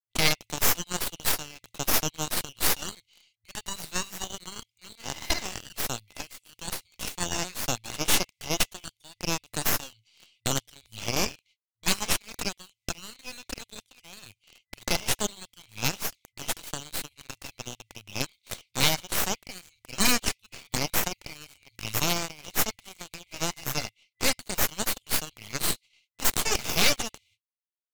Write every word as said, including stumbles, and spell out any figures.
que a educação não é a solução, a educação não é a solução, muitas das vezes ela não, não é, sabe? Eu, eu gosto muito de falar isso, sabe? A gente acredita na compra a educação, ela tem dinheiro, mas a gente não entregou um plano e não entregou também. Porque a gente está numa conversa, a gente está falando sobre um determinado problema, e a gente sempre ouve um crítico, a gente sempre ouve um empresário, a gente sempre ouve alguém virar e dizer: a educação não é a solução para isso. Isso é rede.